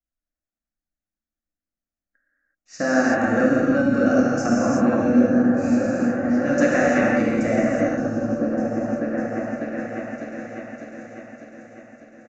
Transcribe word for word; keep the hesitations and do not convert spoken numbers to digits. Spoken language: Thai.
ใช่เริ่มเริ่มเบื่อสมองเริ่มเริ่มเริ่มจะกลายเป็นเพลงแจ๊ส